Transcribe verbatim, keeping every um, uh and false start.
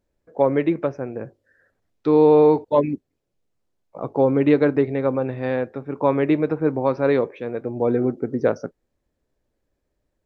comedy पसंद है तो कॉम कॉमेडी अगर देखने का मन है तो फिर कॉमेडी में तो फिर बहुत सारे ऑप्शन है, तुम बॉलीवुड पे भी जा सकते